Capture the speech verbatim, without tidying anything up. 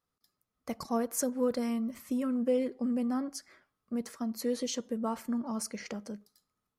Der Kreuzer wurde in "Thionville" umbenannt und mit französischer Bewaffnung ausgestattet.